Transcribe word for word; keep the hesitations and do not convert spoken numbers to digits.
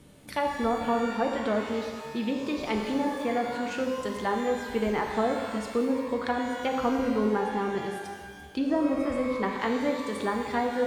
Kreis Nordhausen heute deutlich, wie wichtig ein finanzieller Zuschuss des Landes für den Erfolg des Bundesprogramms der Kombio-Lohnmaßnahme ist. Dieser müsse sich nach Ansicht des Landkreises